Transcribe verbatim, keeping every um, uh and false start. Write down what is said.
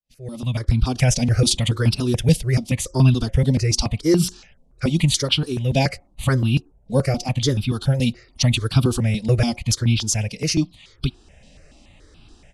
For the Low Back Pain Podcast, I'm your host, Doctor Grant Elliott, with Rehab Fix Online Low Back Program. Today's topic is how you can structure a low back friendly workout at the gym if you are currently trying to recover from a low back disc herniation sciatica issue, but